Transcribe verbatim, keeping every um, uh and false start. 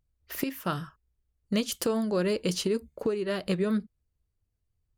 FIFA n'ekitongore ekirikukurira eby'omupiira